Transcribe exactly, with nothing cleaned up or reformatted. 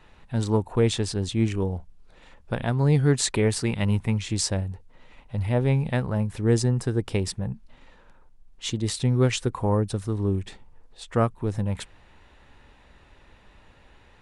as loquacious as usual. But Emily heard scarcely anything she said, and having at length risen to the casement, she distinguished the chords of the lute, struck with an expression